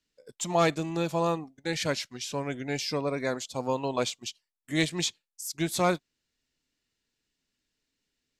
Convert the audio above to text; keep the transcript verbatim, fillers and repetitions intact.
tüm aydınlığı falan güneş açmış. Sonra güneş şuralara gelmiş, tavanına ulaşmış. Güneşmiş, gün saat